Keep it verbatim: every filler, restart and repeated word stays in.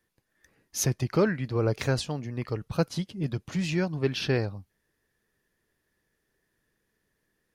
Cette école lui doit la création d'une école pratique et de plusieurs nouvelles chaires.